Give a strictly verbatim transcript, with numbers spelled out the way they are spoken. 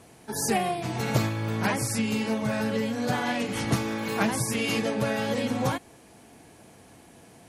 Say, I see the world in light. I see the world in white.